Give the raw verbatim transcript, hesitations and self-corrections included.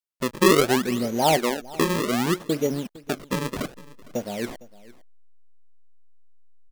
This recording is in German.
Tiere sind in der Lage, Kinder im niedrigen Bereich